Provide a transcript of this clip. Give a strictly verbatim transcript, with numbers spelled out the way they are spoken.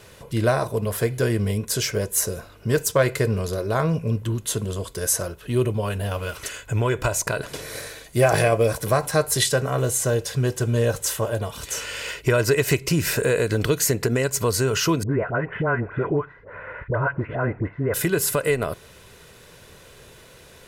Die Lara und fängt ihr Menge zu schwätzen. Wir zwei kennen uns seit lang und duzen uns auch deshalb. Guten Morgen, Herbert. Moin, Pascal. Ja, Herbert, was hat sich denn alles seit Mitte März verändert? Ja, also effektiv, äh, den dreizehnten März war so schon sehr einschneidend für uns. Da hat sich eigentlich sehr vieles verändert.